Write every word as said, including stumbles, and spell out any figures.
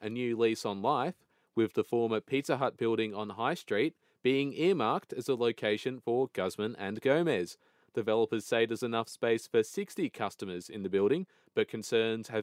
a new lease on life, with the former Pizza Hut building on High Street being earmarked as a location for Guzman and Gomez. Developers say there's enough space for sixty customers in the building, but concerns have